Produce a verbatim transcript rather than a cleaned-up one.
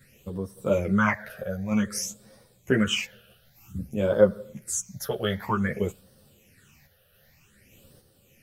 both uh, Mac and Linux, pretty much, yeah, it's, it's what we coordinate with.